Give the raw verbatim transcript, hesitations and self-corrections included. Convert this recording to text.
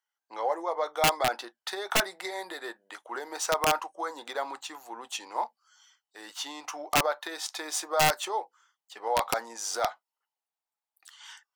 nga waliwo abagamba nti etteeka ligenderedde kulemesa abantu kwenyigira mu kivvulu kino, ekintu abateesiteesi baakyo kye bawakanyizza.